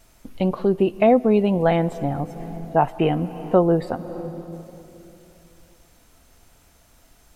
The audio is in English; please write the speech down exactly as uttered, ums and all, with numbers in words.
include the air-breathing land snails Zaspium tholussum.